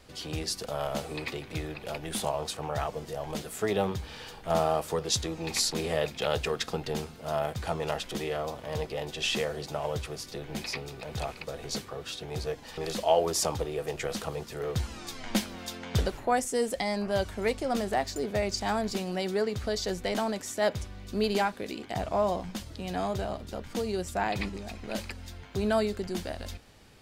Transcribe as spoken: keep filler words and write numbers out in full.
Keys, uh, who debuted uh, new songs from her album, The Element of Freedom, uh, for the students. We had uh, George Clinton uh, come in our studio and again just share his knowledge with students and, and talk about his approach to music. I mean, there's always somebody of interest coming through. The courses and the curriculum is actually very challenging. They really push us. They don't accept mediocrity at all. You know, they'll, they'll pull you aside and be like, look, we know you could do better.